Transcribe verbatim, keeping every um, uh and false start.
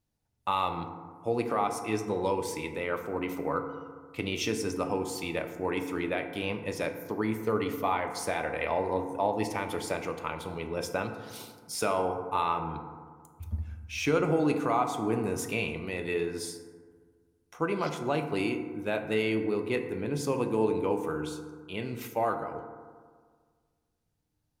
Um, Holy Cross is the low seed. They are forty-four. Canisius is the host seed at forty-three. That game is at three thirty-five Saturday. All of, all these times are Central times when we list them. So um, should Holy Cross win this game, it is pretty much likely that they will get the Minnesota Golden Gophers in Fargo